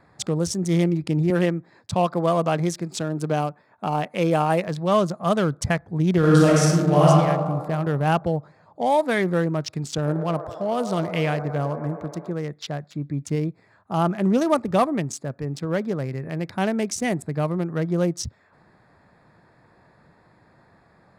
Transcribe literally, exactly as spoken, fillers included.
Go listen to him. You can hear him talk well about his concerns about uh, A I, as well as other tech leaders like Steve Wozniak, the founder of Apple, all very, very much concerned, want to pause on A I development, particularly at ChatGPT, um, and really want the government to step in to regulate it. And it kind of makes sense. The government regulates